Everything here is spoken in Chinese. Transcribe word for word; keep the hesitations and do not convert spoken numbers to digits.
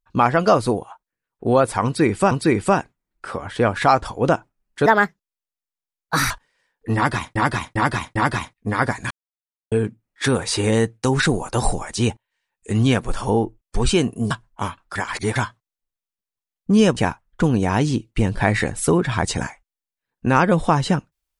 马上告诉我，窝藏罪犯罪犯可是要杀头的，知道吗？啊，哪敢哪敢哪敢哪敢哪敢呢？呃，这些都是我的伙计，聂捕头不信啊，可啥这上？聂家众衙役便开始搜查起来，拿着画像